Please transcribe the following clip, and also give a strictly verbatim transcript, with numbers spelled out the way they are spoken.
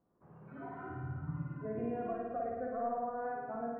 लेकिन ये bike side से खड़ा हुआ है थाने में।